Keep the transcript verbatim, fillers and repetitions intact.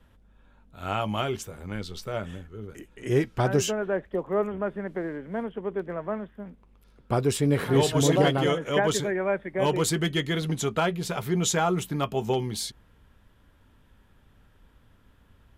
Α, μάλιστα, ναι, σωστά, ναι, βέβαια. Ε, πάντως... Άρα, εντάξει, και ο χρόνος μας είναι περιορισμένος, οπότε αντιλαμβάνεστε. Πάντως είναι χρήσιμο όπως για να... Και, όπως, όπως είπε και ο κύριος Μητσοτάκης, αφήνω σε άλλους την αποδόμηση.